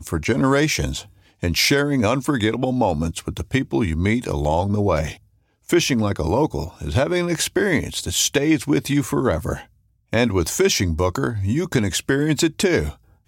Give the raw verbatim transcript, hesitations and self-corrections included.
for generations and sharing unforgettable moments with the people you meet along the way. Fishing like a local is having an experience that stays with you forever. And with Fishing Booker, you can experience it too.